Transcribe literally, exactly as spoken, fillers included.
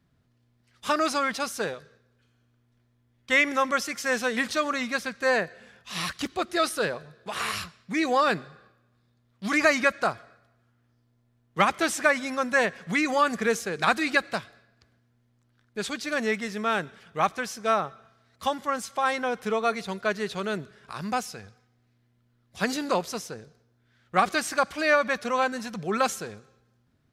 환호성을 쳤어요. 게임 넘버 식스에서 일 점으로 이겼을 때 아, 기뻐 뛰었어요. 와, we won. 우리가 이겼다. 랍터스가 이긴 건데 we won 그랬어요. 나도 이겼다. 근데 솔직한 얘기지만 랍터스가 컨퍼런스 파이널 들어가기 전까지 저는 안 봤어요. 관심도 없었어요. 랍터스가 플레이오프에 들어갔는지도 몰랐어요.